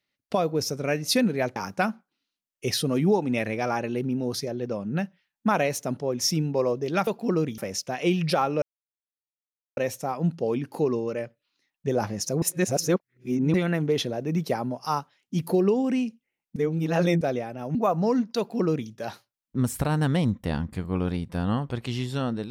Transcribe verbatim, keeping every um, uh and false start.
Poi questa tradizione è rialzata e sono gli uomini a regalare le mimose alle donne, ma resta un po' il simbolo della colorita festa e il giallo resta un po' il colore della festa. Questa stagione invece la dedichiamo ai colori dell'italiana, un qua molto colorita. Ma stranamente anche colorita, no? Perché ci sono delle